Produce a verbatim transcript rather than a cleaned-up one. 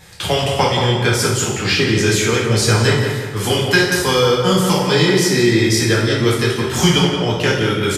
trente-trois millions de personnes sont touchées, les assurés concernés vont être euh, informés, ces, ces derniers doivent être prudents en cas de, de